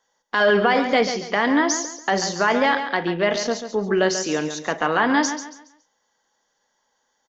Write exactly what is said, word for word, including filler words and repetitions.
El ball de gitanes es balla a diverses poblacions catalanes